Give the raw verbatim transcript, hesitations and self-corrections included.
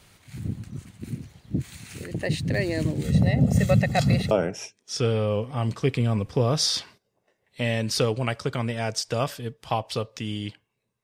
Ele tá estranhando hoje, né? Você bota a cabeça. Nice. So I'm clicking on the plus. And so when I click on the add stuff, it pops up the